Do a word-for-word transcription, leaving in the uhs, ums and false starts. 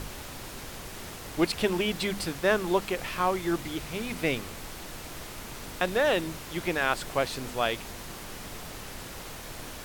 which can lead you to then look at how you're behaving. And then you can ask questions like,